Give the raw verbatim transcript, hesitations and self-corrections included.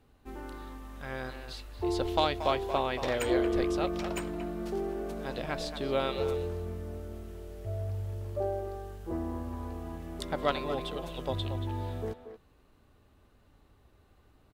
And it's a five by five area it takes up, and it has to um, have running water on the bottom.